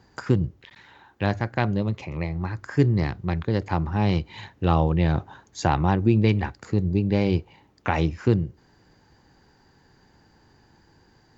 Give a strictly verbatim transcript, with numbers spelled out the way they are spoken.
ขึ้นแล้วถ้ากล้ามเนื้อมันแข็งแรงมากขึ้นเนี่ยมันก็จะทำให้เราเนี่ยสามารถวิ่งได้หนักขึ้นวิ่งได้ไกลขึ้น